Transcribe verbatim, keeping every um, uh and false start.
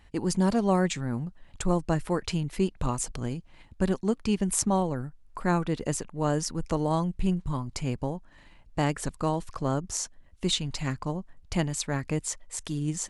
It was not a large room, twelve by fourteen feet possibly, but it looked even smaller, crowded as it was with the long ping-pong table, bags of golf clubs, fishing tackle, tennis rackets, skis,